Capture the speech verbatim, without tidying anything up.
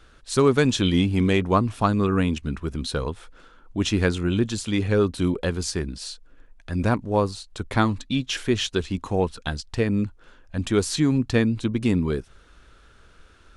So eventually he made one final arrangement with himself, which he has religiously held to ever since, and that was to count each fish that he caught as ten, and to assume ten to begin with.